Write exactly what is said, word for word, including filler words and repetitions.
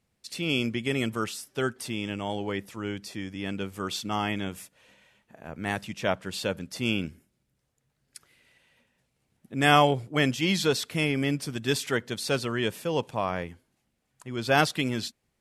sixteen, beginning in verse thirteen and all the way through to the end of verse nine of uh, Matthew chapter seventeen. Now, when Jesus came into the district of Caesarea Philippi, he was asking his